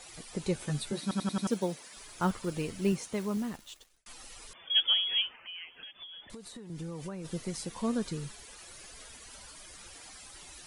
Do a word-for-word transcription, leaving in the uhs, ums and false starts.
The difference was not noticeable. Outwardly, at least, they were matched. It would soon do away with this equality.